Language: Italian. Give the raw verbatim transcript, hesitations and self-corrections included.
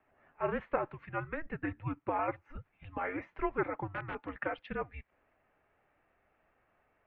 Arrestato finalmente dai due Pards, il maestro verrà condannato al carcere a vita.